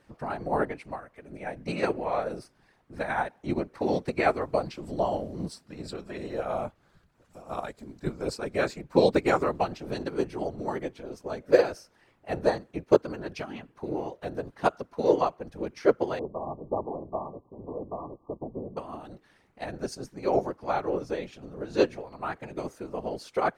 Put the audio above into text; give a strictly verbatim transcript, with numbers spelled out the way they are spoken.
prime mortgage market. And the idea was that you would pool together a bunch of loans. These are the, uh, uh, I can do this, I guess. You'd pool together a bunch of individual mortgages like this, and then you'd put them in a giant pool and then cut the pool up into a triple A bond, a double A bond, a single A bond, a triple B bond. And this is the over-collateralization of the residual. And I'm not going to go through the whole structure.